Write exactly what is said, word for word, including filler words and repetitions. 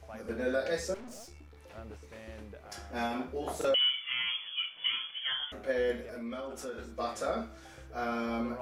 vanilla essence. Understand. Um, also prepared melted butter. Um,